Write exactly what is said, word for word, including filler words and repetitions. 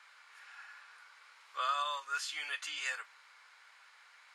Well, this Unity had a